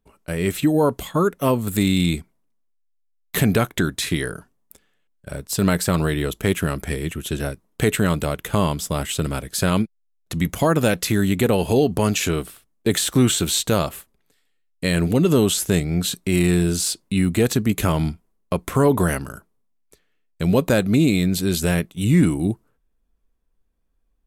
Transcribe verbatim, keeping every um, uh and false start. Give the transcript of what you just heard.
if you are part of the conductor tier at Cinematic Sound Radio's Patreon page, which is at patreon.com slash cinematic sound, to be part of that tier, you get a whole bunch of exclusive stuff. And one of those things is you get to become a programmer. And what that means is that you